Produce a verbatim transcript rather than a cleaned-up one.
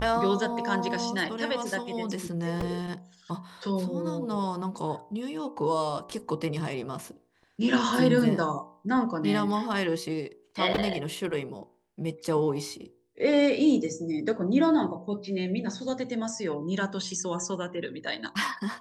餃子って感じがしああ、ない。キャベそれはツだけで作っそうですてる。ね。あ、そうなんそだ。なんか、ニューヨークは結構手に入ります。う。ニラ入るん全然。だ。なんかニラね、も入るし、玉ねぎの種類もめっちゃ多いし。えー、いいですね。だからニラなんかこっちね、みんな育ててますよ。ニラとシソは育てるみたいな。